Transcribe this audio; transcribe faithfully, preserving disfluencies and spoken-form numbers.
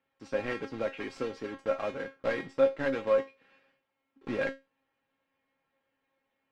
to say, hey, this is actually associated to that other, right? So that kind of like, yeah,